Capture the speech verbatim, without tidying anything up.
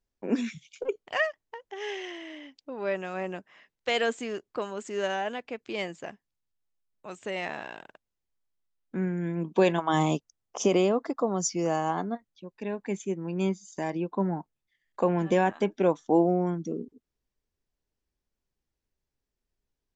Bueno, bueno, pero si como ciudadana, ¿qué piensa? O sea, Mm, bueno, mae, creo que como ciudadana, yo creo que sí es muy necesario como, como un debate ajá, profundo,